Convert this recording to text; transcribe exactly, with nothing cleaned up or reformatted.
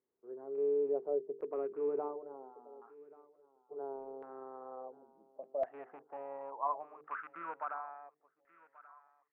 Al final, ya sabes que esto para el club era una, una, pues por así decirte, algo muy positivo para, positivo para